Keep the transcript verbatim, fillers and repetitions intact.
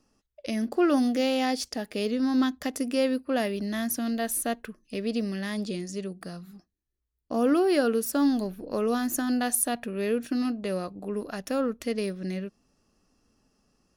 Enkulungo eya kitaka eri mu makkati g'ebikula binnansonda ssatu ebiri mu langi enzirugavu. Oluuyi olusongovu olwa nsonda ssatu lwe lutunudde waggulu ate olutereevu ne